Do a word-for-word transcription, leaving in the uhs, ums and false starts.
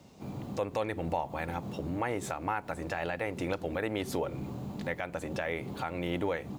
ต้นๆที่ผมบอกไว้นะครับผมไม่สามารถตัดสินใจอะไรได้จริงๆและผมไม่ได้มีส่วนในการตัดสินใจครั้งนี้ด้วย